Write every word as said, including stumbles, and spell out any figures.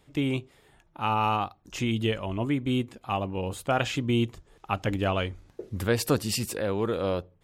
a či ide o nový byt alebo starší byt a tak ďalej. dvesto tisíc eur,